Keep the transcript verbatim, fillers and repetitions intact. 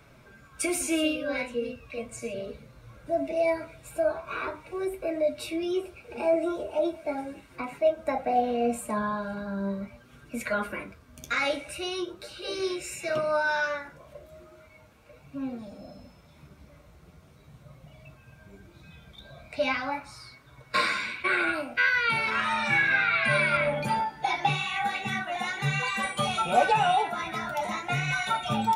to see what he could see. The bear saw apples in the trees and he ate them. I think the bear saw his girlfriend. I think he saw... Hmm... Palace. Here we go.